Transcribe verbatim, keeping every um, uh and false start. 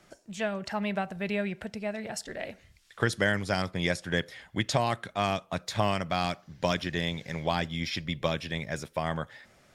Joe, tell me about the video you put together yesterday. Chris Barron was on with me yesterday. We talk uh, a ton about budgeting and why you should be budgeting as a farmer.